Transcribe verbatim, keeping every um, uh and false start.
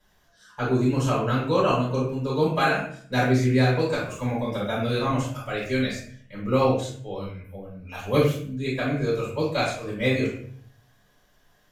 acudimos a un Anchor, a un Anchor punto com para dar visibilidad al podcast, pues como contratando, digamos, apariciones en blogs o en, o en las webs directamente de otros podcasts o de medios